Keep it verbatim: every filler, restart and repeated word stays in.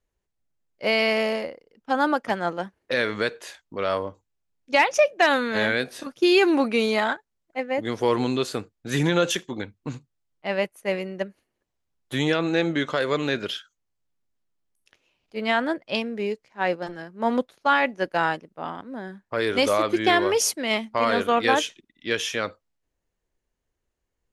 Ee, Panama kanalı. Evet, bravo. Gerçekten mi? Evet, Çok iyiyim bugün ya. Evet. bugün formundasın. Zihnin açık bugün. Evet, sevindim. Dünyanın en büyük hayvanı nedir? Dünyanın en büyük hayvanı. Mamutlardı galiba mı? Hayır, Nesli daha büyüğü var. tükenmiş mi? Hayır, Dinozorlar. yaş yaşayan.